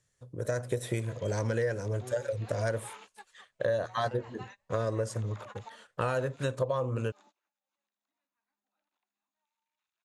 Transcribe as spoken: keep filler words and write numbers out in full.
بتاعت كتفي والعملية اللي عملتها انت عارف. آه، قعدتني اه الله يسلمك. قعدتني طبعا من